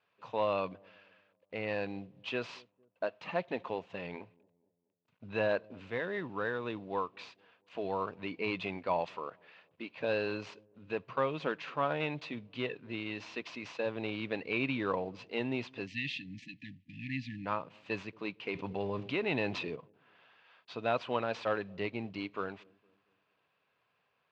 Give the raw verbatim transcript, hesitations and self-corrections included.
club, and just a technical thing that very rarely works for the aging golfer, because the pros are trying to get these sixty, seventy, even eighty year olds in these positions that their bodies are not physically capable of getting into. So that's when I started digging deeper and